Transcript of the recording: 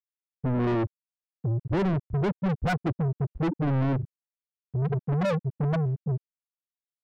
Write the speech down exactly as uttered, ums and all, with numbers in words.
to really, this new practice is completely new.